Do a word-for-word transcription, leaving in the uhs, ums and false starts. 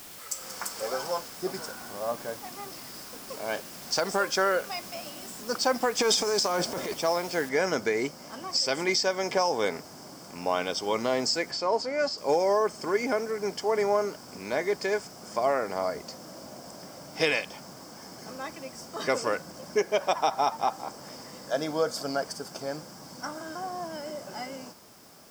There's one. Oh, okay. Alright. Temperature. The temperatures for this Ice Bucket Challenge are gonna be seventy-seven Kelvin, minus one hundred ninety-six Celsius, or three hundred twenty-one negative Fahrenheit. Hit it. I'm not gonna explode. Go for it. Any words for next of kin? Uh,